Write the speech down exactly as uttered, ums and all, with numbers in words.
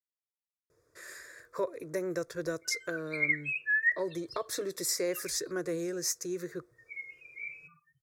Goh, ik denk dat we dat, um, al die absolute cijfers met een hele stevige